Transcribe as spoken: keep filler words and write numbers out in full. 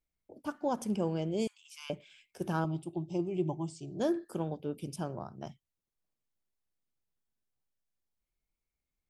타코 같은 경우에는 이제 그 다음에 조금 배불리 먹을 수 있는 그런 것도 괜찮은 것 같네.